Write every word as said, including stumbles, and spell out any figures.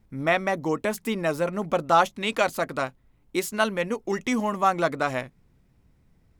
ਮੈਂ ਮੈਗੋਟਸ ਦੀ ਨਜ਼ਰ ਨੂੰ ਬਰਦਾਸ਼ਤ ਨਹੀਂ ਕਰ ਸਕਦਾ, ਇਸ ਨਾਲ ਮੈਨੂੰ ਉਲਟੀ ਹੋਣ ਵਾਂਗ ਲੱਗਦਾ ਹੈ।